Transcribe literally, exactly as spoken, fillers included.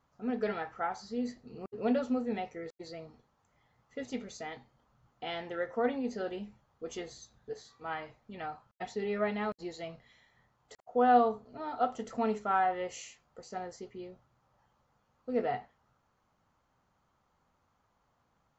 I'm going to go to my processes. Windows Movie Maker is using fifty percent, and the recording utility, which is this my, you know, studio right now, is using twelve, well, up to twenty-five-ish percent of the C P U. Look at that.